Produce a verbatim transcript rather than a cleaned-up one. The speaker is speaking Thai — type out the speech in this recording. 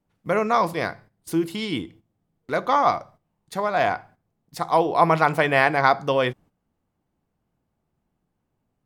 แมคโดนัลด์เนี่ยซื้อที่แล้วก็ใช่ว่าอะไรอ่ะเอาเอามารันไฟแนนซ์นะครับโดย